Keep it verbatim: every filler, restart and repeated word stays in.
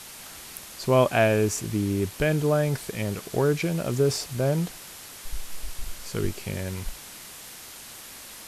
as well as the bend length and origin of this bend. So we can